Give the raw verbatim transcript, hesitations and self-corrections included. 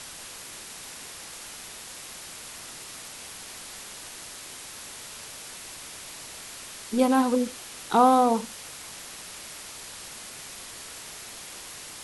يا لهوي. اه.